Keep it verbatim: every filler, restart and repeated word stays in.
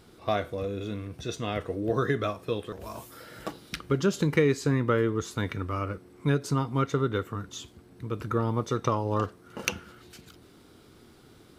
high flows and just not have to worry about filter a while. But just in case anybody was thinking about it, it's not much of a difference, but the grommets are taller.